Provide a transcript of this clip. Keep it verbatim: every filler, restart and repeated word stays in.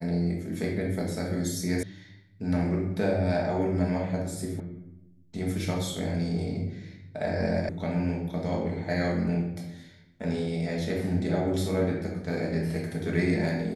يعني في الفكر الفلسفي والسياسي. النمرود أول من وحد السيف والدين في شخصه، يعني آه، القانون والقضاء والحياة والموت. يعني شايف إن دي أول صورة للدكت- للديكتاتورية يعني.